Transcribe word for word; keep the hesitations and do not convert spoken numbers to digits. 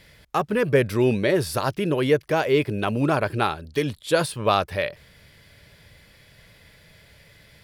اپنے bed room میں ذاتی نوعیت کا ایک نمونہ رکھنا دلچسپ بات ہے۔